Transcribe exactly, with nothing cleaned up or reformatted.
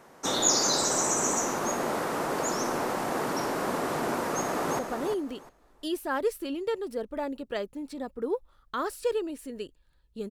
పనయింది. ఈసారి సిలిండర్ను జరపడానికి ప్రయత్నించినప్పుడు ఆశ్చర్యమేసింది.